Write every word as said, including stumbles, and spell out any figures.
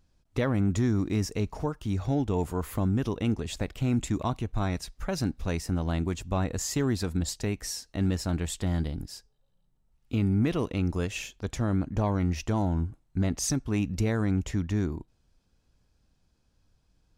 Derring-do is a quirky holdover from Middle English that came to occupy its present place in the language by a series of mistakes and misunderstandings. In Middle English, the term darinj don meant simply daring to do.